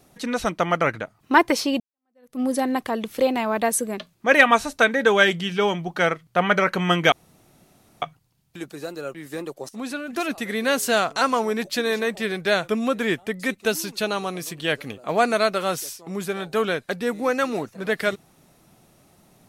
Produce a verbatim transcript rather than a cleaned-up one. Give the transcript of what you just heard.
cin na santa madargda mata shi muzan na kaldu frena wada sugan mariya masu stande da waye gilawan bukar ta madarkan manga مزن دولة تجريناسا أما ونتشنا نايتين دا تمدري تجت تسچنا ما نسيجيكني أوانا راد غاس مزن الدولة أديقوا نموت ندكال